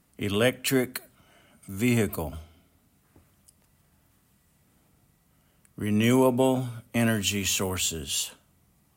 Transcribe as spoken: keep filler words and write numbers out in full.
electric vehicle, renewable energy sources.